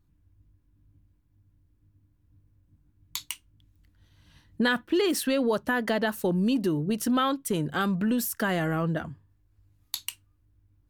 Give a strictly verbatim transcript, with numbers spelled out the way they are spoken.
Na place where water gather for middle with mountain and blue sky around am.